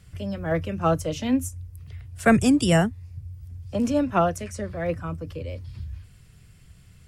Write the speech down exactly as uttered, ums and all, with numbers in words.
American politicians? From India. Indian politics are very complicated.